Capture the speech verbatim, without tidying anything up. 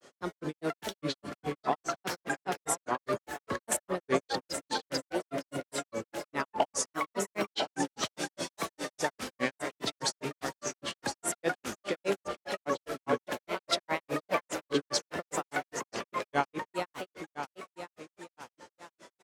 company notifications. We also have a customization now also